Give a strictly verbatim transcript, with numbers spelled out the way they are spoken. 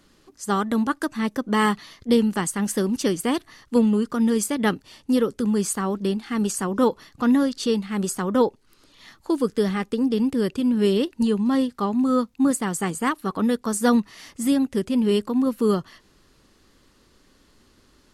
Gió Đông Bắc cấp hai, cấp ba, đêm và sáng sớm trời rét, vùng núi có nơi rét đậm, nhiệt độ từ mười sáu đến hai mươi sáu độ, có nơi trên hai mươi sáu độ. Khu vực từ Hà Tĩnh đến Thừa Thiên Huế, nhiều mây, có mưa, mưa rào rải rác và có nơi có dông. Riêng Thừa Thiên Huế có mưa vừa,